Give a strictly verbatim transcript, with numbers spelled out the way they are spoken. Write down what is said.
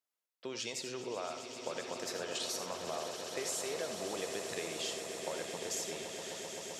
Turgência jugular, pode acontecer na gestação normal. Terceira bolha B três, pode acontecer.